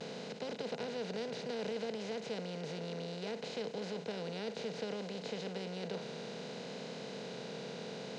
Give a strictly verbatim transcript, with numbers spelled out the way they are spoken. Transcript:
portów, a wewnętrzna rywalizacja między nimi. Jak się uzupełniacie? Co robicie, żeby nie do...